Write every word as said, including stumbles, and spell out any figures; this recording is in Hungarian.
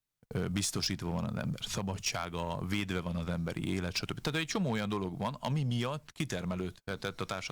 biztosítva van az ember szabadsága, védve van az emberi élet, stb. Tehát egy csomó olyan dolog van, ami miatt kitermelődhetett a társadalom